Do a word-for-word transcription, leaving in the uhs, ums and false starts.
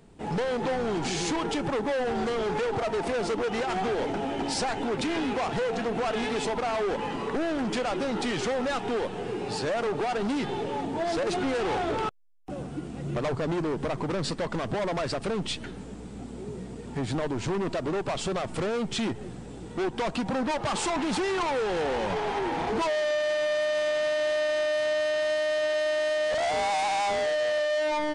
Mandou um chute pro gol, não deu para a defesa do Eliardo. Sacudindo a rede do Guarani de Sobral. Um Tiradentes, João Neto. Zero Guarani. Sérgio Pinheiro. Vai dar o caminho para a cobrança, toca na bola mais à frente. Reginaldo Júnior tabelou, passou na frente. O toque para o gol, passou o desvio. Gol!